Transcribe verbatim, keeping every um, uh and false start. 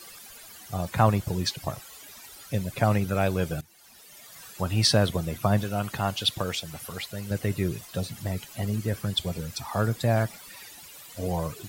uh, county police department in the county that I live in, when he says when they find an unconscious person, the first thing that they do, it doesn't make any difference whether it's a heart attack or